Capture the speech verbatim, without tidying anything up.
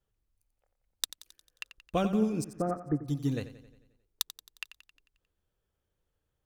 Pandu nspa begini lai.